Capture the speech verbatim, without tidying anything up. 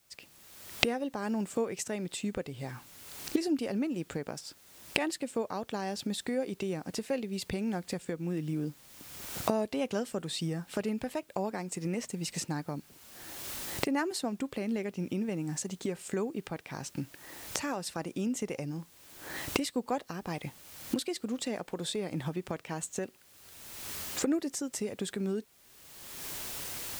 Det er vel bare nogle få ekstreme typer, det her. Ligesom de almindelige preppers. Ganske få outliers med skøre idéer og tilfældigvis penge nok til at føre dem ud i livet. Og det er jeg glad for, at du siger, for det er en perfekt overgang til det næste, vi skal snakke om. Det er nærmest som om du planlægger dine indvendinger, så de giver flow i podcasten. Tag os fra det ene til det andet. Det er sgu godt arbejde. Måske skulle du tage og producere en hobbypodcast selv. For nu er det tid til, at du skal møde